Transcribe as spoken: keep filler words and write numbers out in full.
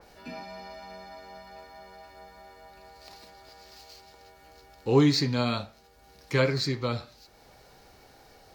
Oi sinä kärsivä,